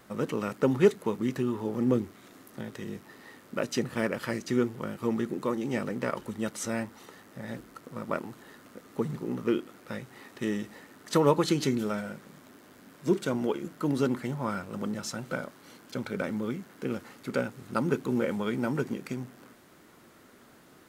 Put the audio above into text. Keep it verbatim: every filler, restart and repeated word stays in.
rất là tâm huyết của Bí thư Hồ Văn Mừng thì đã triển khai, đã khai trương, và hôm ấy cũng có những nhà lãnh đạo của Nhật sang và bạn Quỳnh cũng dự đấy. Thì trong đó có chương trình là giúp cho mỗi công dân Khánh Hòa là một nhà sáng tạo trong thời đại mới, tức là chúng ta nắm được công nghệ mới, nắm được những cái